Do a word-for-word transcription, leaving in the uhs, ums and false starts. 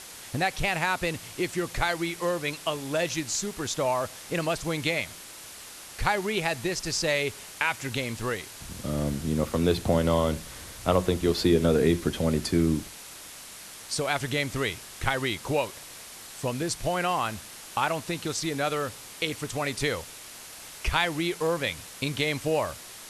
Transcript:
And that can't happen if you're Kyrie Irving, alleged superstar, in a must-win game. Kyrie had this to say after Game three. Um, you know, from this point on, I don't think you'll see another eight for twenty-two. So after Game three, Kyrie, quote, "From this point on, I don't think you'll see another eight for twenty-two. Kyrie Irving in Game four.